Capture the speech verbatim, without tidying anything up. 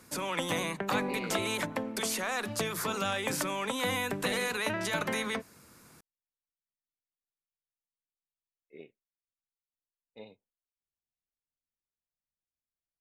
सोनिए अग जी तू शहर च फलाई सोनिए तेरे चढ़दी भी ए ए